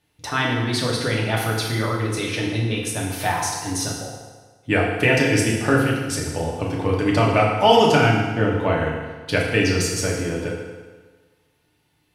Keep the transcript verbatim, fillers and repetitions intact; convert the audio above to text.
time and resource draining efforts for your organization and makes them fast and simple. Yeah, Vanta is the perfect example of the quote that we talk about all the time here at Acquired. Jeff Bezos' idea that